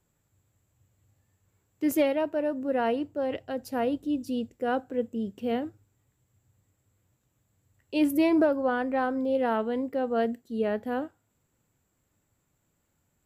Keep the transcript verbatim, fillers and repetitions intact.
दशहरा पर्व बुराई पर अच्छाई की जीत का प्रतीक है। इस दिन भगवान राम ने रावण का वध किया था।